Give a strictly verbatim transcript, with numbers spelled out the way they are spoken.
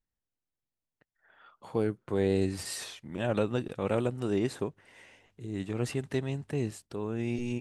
Joder, pues, mira, hablando, ahora hablando de eso, eh, yo recientemente estoy